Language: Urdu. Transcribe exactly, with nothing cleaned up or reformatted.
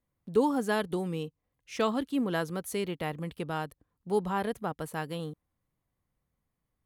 دو ہزار دو میں شوہر کی ملازمت سے ریٹائرمنٹ کے بعد وہ بھارت واپس آگئیں ۔